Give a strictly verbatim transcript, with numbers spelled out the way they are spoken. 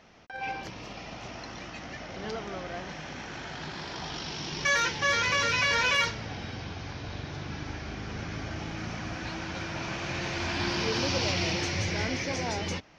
என்ன பண்ண போற? டான்ஸரா